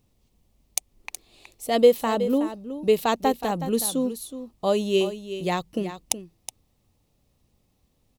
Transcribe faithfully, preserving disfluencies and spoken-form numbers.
Sabe fablu befata tablusu oye yaku.